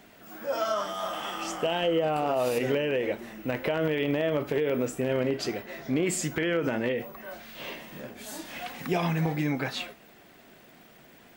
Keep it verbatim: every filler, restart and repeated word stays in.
Šta ja, gledaj ga. Na kameri nema prirodnosti, nema ničega. Nisi prirodan, ej. Ja, ne mogu idem u gaći.